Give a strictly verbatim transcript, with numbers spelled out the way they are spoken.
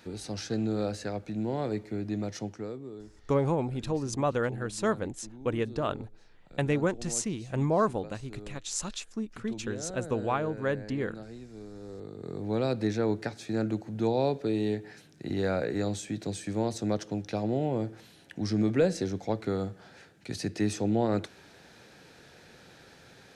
Going home, he told his mother and her servants what he had done, and they went to see and marveled that he could catch such fleet creatures as the wild red deer. Voilà, déjà aux quarts de finale de Coupe d'Europe et, et, et ensuite en suivant à ce match contre Clermont où je me blesse et je crois que, que c'était sûrement un